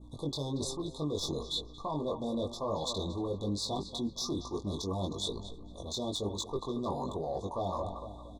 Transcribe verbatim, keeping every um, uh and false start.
It contained three commissioners, prominent men of Charleston who had been sent to treat with Major Anderson, and his answer was quickly known to all the crowd.